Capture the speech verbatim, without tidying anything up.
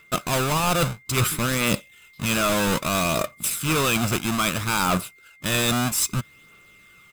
a lot of different, you know, uh, feelings that you might have. And